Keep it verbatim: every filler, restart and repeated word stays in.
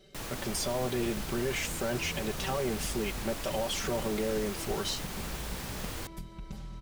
A consolidated British, French, and Italian fleet met the Austro-Hungarian force.